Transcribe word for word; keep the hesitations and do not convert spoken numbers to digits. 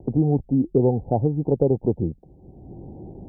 প্রতিমূর্তি এবং সাহসিকতারও প্রতীক।